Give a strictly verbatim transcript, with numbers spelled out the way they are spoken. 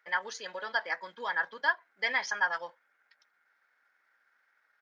Nagusien borondatea kontuan hartuta, dena esanda dago.